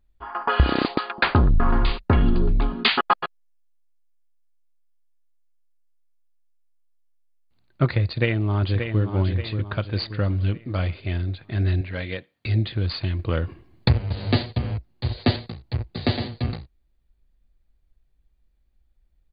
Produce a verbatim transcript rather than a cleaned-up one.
Okay, today in Logic today in we're Logic, going to Logic, cut this drum loop by hand and then drag it into a sampler.